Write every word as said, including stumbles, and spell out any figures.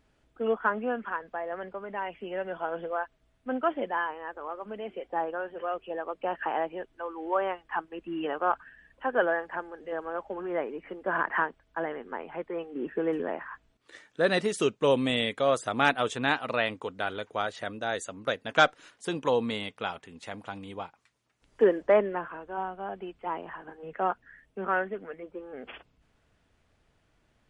คือครั้งที่มันผ่านไปแล้วมันก็ไม่ได้ซีก็มีความรู้สึกว่ามันก็เสียดายนะแต่ว่าก็ไม่ได้เสียใจก็รู้สึกว่าโอเคเราก็แก้ไขอะไรที่เรารู้ว่ายังทำไม่ดีแล้วก็ถ้าเกิดเรายังทำเหมือนเดิมมันก็คงไม่มีอะไรดีขึ้นก็หาทางอะไรใหม่ๆให้ตัวเองดีขึ้นเรื่อยๆค่ะและในที่สุดโปรเมก็สามารถเอาชนะแรงกดดันและคว้าแชมป์ได้สำเร็จนะครับซึ่งโปรเมกล่าวถึงแชมป์ครั้งนี้ว่าตื่นเต้นนะคะก็ก็ดีใจค่ะตอนนี้ก็มีความรู้สึกเหมือนจริง